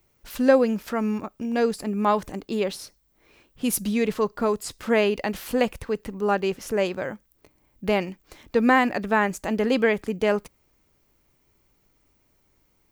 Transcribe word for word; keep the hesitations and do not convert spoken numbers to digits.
flowing from nose and mouth and ears. His beautiful coat sprayed and flecked with bloody slaver. Then the man advanced and deliberately dealt